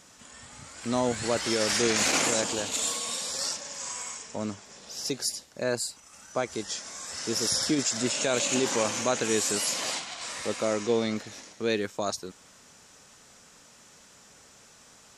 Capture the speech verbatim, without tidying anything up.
know what you are doing correctly. On six S package, this is huge discharge LiPo batteries that are going very fast.